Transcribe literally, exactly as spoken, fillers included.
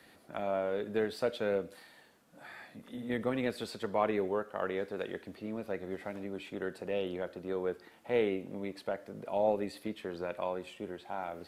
Uh, there's such a, you're going against just such a body of work already out there that you're competing with. Like if you're trying to do a shooter today, you have to deal with, hey, we expect all these features that all these shooters have.